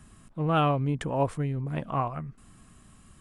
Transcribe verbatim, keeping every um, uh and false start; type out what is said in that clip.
Allow me to offer you my arm.